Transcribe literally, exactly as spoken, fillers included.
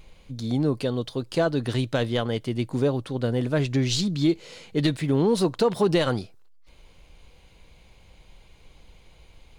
Guine, aucun autre cas de grippe aviaire n'a été découvert autour d'un élevage de gibier et depuis le onze octobre dernier.